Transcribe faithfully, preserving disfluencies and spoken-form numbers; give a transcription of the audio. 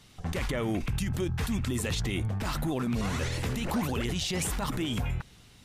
Cacao, tu peux toutes les acheter. Parcours le monde. Découvre les richesses par pays.